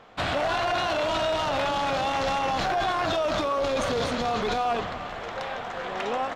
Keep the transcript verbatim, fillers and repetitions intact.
Fernando Torres es nominal.